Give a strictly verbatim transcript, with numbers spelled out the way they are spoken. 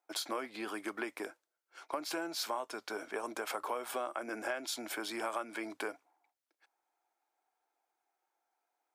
als neugierige Blicke. Constance wartete, während der Verkäufer einen Hanson für sie heranwinkte.